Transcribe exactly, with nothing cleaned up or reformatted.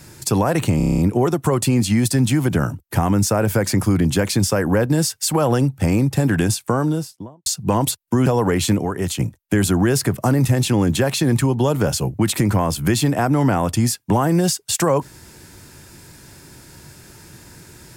to lidocaine or the proteins used in Juvederm. Common side effects include injection site redness, swelling, pain, tenderness, firmness, lumps, bumps, bruise, coloration, or itching. There's a risk of unintentional injection into a blood vessel, which can cause vision abnormalities, blindness, stroke,